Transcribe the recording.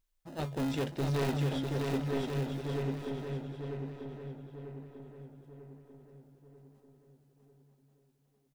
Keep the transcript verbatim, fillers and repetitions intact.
a conciertos de ellos.